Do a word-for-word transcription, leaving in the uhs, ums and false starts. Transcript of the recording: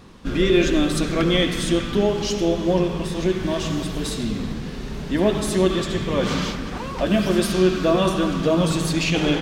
Бережно сохраняет все то, что может послужить нашему спасению. И вот сегодняшний праздник. О нем повествует, до нас доносит священное